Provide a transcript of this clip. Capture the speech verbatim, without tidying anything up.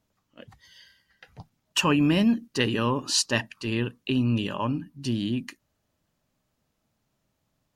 Toemyn deuol stepdir eingion dug.